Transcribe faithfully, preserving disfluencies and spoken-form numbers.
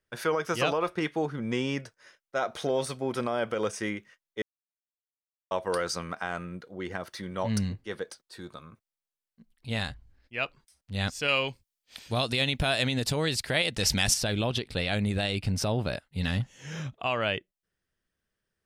I feel like there's yep. a lot of people who need that plausible deniability in barbarism, and we have to not mm. give it to them. Yeah. Yep. Yeah. So, well, the only per- I mean, the Tories created this mess, so logically, only they can solve it. You know. All right.